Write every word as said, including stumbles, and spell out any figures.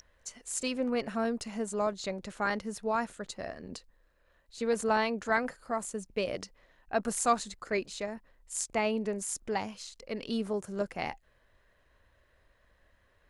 Stephen went home to his lodging to find his wife returned. She was lying drunk across his bed, a besotted creature, stained and splashed and evil to look at.